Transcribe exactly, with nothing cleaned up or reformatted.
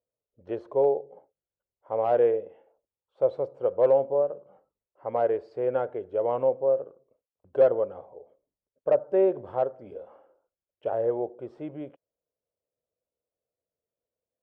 जिसको हमारे सशस्त्र बलों पर, हमारे सेना के जवानों पर गर्व न हो। प्रत्येक भारतीय, चाहे वो किसी भी